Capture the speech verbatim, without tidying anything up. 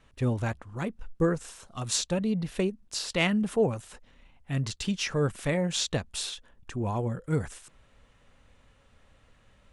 till that ripe birth of studied fate stand forth, and teach her fair steps to our earth.